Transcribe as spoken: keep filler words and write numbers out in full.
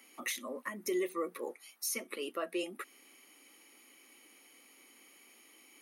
functional and deliverable simply by being